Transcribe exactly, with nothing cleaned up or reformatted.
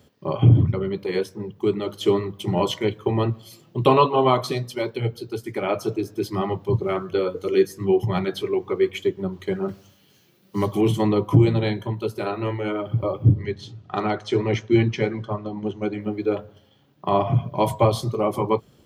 äh, glaube ich, mit der ersten guten Aktion zum Ausgleich kommen. Und dann hat man aber auch gesehen, zweite Halbzeit, dass die Grazer das, das Mammutprogramm der, der letzten Wochen auch nicht so locker wegstecken haben können. Wenn man gewusst, wenn der Kuhn reinkommt, dass der auch noch mal äh, mit einer Aktion ein Spiel entscheiden kann, dann muss man halt immer wieder äh, aufpassen drauf. Aber